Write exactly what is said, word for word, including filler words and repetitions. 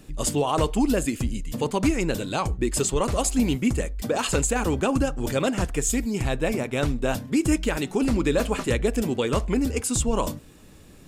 اصله على طول لازق في ايدي، فطبيعي ندلعه باكسسوارات اصلي من بيتك باحسن سعر وجوده، وكمان هتكسبني هدايا جامده. بيتك يعني كل موديلات واحتياجات الموبايلات من الاكسسوارات.